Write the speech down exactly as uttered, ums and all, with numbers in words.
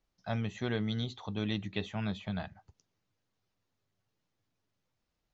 À Monsieur le ministre de l'éducation nationale.